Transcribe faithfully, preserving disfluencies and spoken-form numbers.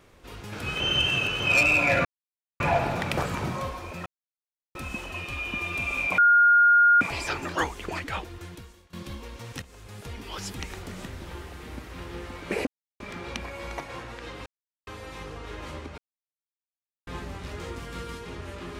He's on the road. You want to go? He must be.